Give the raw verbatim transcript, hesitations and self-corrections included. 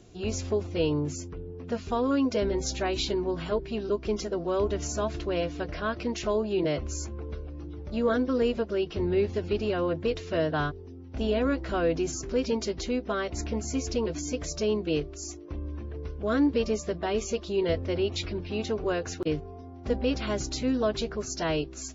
Useful things. The following demonstration will help you look into the world of software for car control units. You unbelievably can move the video a bit further. The error code is split into two bytes consisting of sixteen bits. One bit is the basic unit that each computer works with. The bit has two logical states.